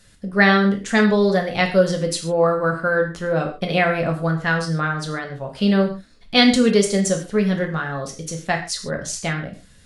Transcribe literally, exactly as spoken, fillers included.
The ground trembled and the echoes of its roar were heard throughout an area of one thousand miles around the volcano, and to a distance of three hundred miles, its effects were astounding.